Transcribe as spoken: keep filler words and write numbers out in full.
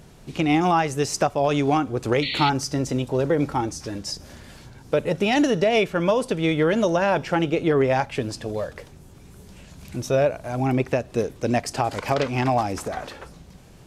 You can analyze this stuff all you want with rate constants and equilibrium constants. But at the end of the day, for most of you, you're in the lab trying to get your reactions to work. And so that, I want to make that the, the next topic, how to analyze that.